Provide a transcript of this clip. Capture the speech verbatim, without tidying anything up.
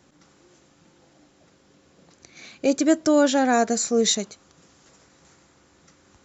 я тебя тоже рада слышать